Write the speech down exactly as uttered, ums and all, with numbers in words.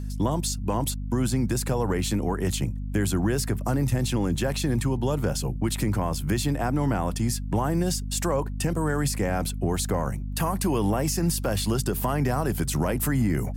lumps, bumps, bruising, discoloration, or itching. There's a risk of unintentional injection into a blood vessel, which can cause vision abnormalities, blindness, stroke, temporary scabs, or scarring. Talk to a licensed specialist to find out if it's right for you.